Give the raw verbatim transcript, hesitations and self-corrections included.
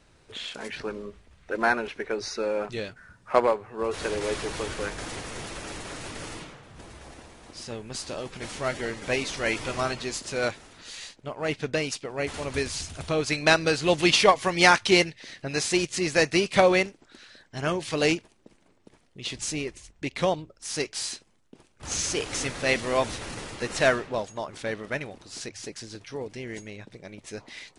Which actually they managed because uh, yeah. Hubbub rotated way too quickly. So Mister Opening Fragger in Base Raper manages to not rape a base, but rape one of his opposing members. Lovely shot from Yakin, and the C Ts, they're decoing, and hopefully we should see it become six six in favour of the Terror. Well, not in favour of anyone, because six six is a draw. Dearie me, I think I need to